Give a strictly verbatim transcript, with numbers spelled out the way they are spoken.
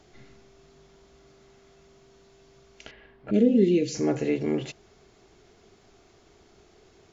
Король Лев смотреть мультик.